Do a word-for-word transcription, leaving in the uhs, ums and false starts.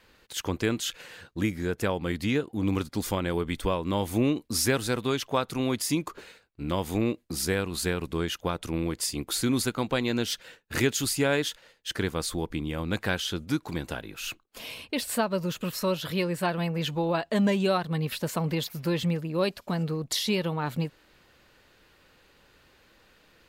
Descontentes, ligue até ao meio-dia. O número de telefone é o habitual nove um zero zero dois quatro um oito cinco, nove um zero zero dois quatro um oito cinco. Se nos acompanha nas redes sociais, escreva a sua opinião na caixa de comentários. Este sábado, os professores realizaram em Lisboa a maior manifestação desde dois mil e oito, quando desceram a Avenida